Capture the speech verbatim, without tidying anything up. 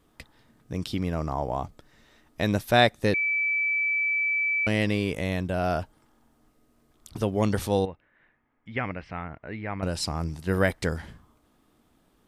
than Kimi no Na wa. And the fact that Annie and uh, the wonderful Yamada-san, Yamada-san, the director,